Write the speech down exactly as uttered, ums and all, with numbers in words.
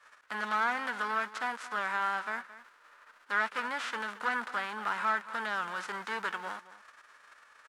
In the mind of the Lord Chancellor, however, the recognition of Gwynplaine by Hardquanonne was indubitable.